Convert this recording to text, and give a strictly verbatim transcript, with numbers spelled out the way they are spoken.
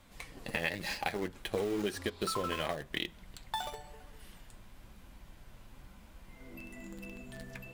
And I would totally skip this one in a heartbeat.